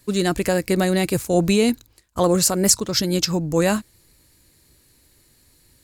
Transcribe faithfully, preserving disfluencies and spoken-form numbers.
ľudí napríklad, keď majú nejaké fóbie, alebo že sa neskutočne niečoho boja.